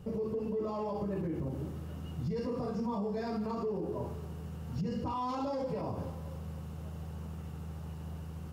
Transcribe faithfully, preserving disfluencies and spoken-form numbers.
को तुम बुलाओ अपने बेटों को। ये तो तर्जुमा हो गया ना दो का। ये तालो क्या है?